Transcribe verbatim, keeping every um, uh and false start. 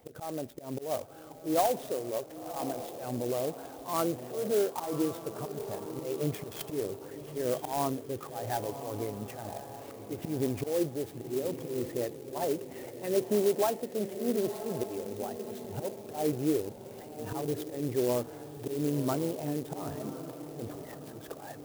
the comments down below. We also look, comments down below, on further ideas for content that may interest you here on the Cryhavoc Wargaming channel. If you've enjoyed this video, please hit like, and if you would like to continue to see videos like this to help guide you in how to spend your gaming money and time, then please